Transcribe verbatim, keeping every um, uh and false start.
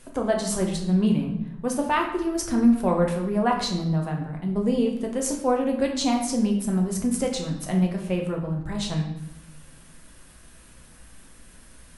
the legislator to the meeting was the fact that he was coming forward for re-election in November and believed that this afforded a good chance to meet some of his constituents and make a favorable impression.